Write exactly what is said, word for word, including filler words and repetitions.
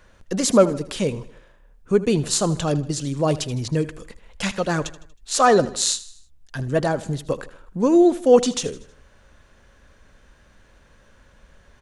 At this moment the king, who had been for some time busily writing in his notebook, cackled out, "Silence!" and read out from his book, Rule forty-two.